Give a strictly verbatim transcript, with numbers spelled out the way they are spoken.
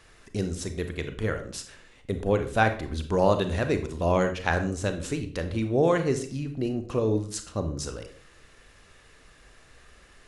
insignificant appearance. In point of fact, he was broad and heavy, with large hands and feet, and he wore his evening clothes clumsily.